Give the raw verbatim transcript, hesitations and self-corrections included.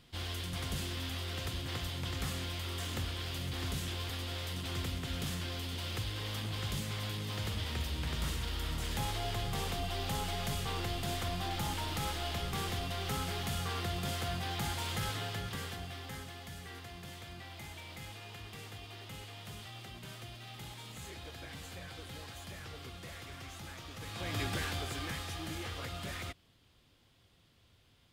Claim they rappers and actually act like faggots.